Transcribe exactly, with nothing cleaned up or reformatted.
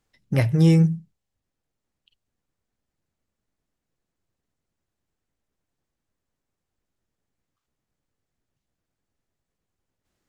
Ngạc nhiên.